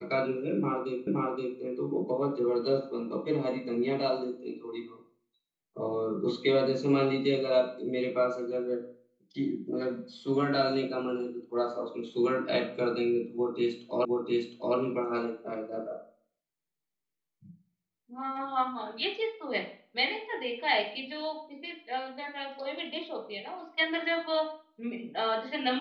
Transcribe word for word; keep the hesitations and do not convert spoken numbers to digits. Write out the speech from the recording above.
का जो है मार देते मार देते हैं, तो वो बहुत जबरदस्त बनता है। फिर हरी धनिया डाल देते हैं थोड़ी बहुत। और उसके बाद जैसे मान लीजिए अगर आप मेरे पास अगर कि मतलब शुगर डालने का मन है तो थोड़ा सा उसमें शुगर ऐड कर देंगे, तो वो टेस्ट और भी बढ़ा देता है ज्यादा। हाँ हाँ हाँ, ये चीज तो है। मैंने ऐसा देखा है कि जो किसी अगर कोई भी डिश होती है ना, उसके अंदर जब अ, मि- अ, जैसे नमक